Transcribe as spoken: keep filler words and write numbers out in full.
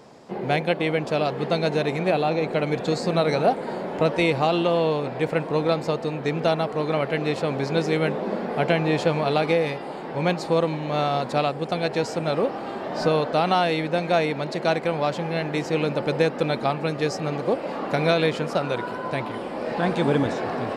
Banquet event చాలా అద్భుతంగా జరిగింది. అలాగే ఇక్కడ మీరు చూస్తున్నారు కదా, ప్రతి హాల్లో డిఫరెంట్ ప్రోగ్రామ్స్ అవుతుంది. దిమ్తానా ప్రోగ్రామ్ అటెండ్ చేసాం, బిజినెస్ ఈవెంట్ అటెండ్ చేసాం, అలాగే ఉమెన్స్ ఫోరం చాలా అద్భుతంగా చేస్తున్నారు. సో తానా ఈ విధంగా ఈ మంచి కార్యక్రమం వాషింగ్టన్ డీసీలో ఇంత పెద్ద ఎత్తున కాన్ఫరెన్స్ చేస్తున్నందుకు కంగ్రాచులేషన్స్ అందరికీ. Thank you thank you very much.